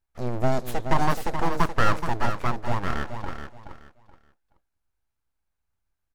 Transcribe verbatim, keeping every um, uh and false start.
Invece per la seconda parte del campanello.